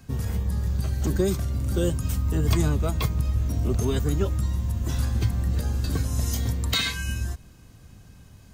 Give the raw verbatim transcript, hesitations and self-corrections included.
Ok, ustedes se fijan acá lo que voy a hacer yo.